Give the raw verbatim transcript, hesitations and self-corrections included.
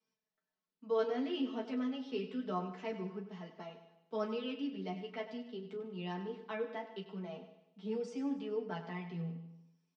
বনালে ইহঁতে মানে সেইটো দম খাই বহুত ভাল পায় পনীৰেদি বিলাহী কাটি কিন্তু নিৰামিষ আৰু তাত একো নাই ঘিউ চিউ দিওঁ বাটাৰ দিওঁ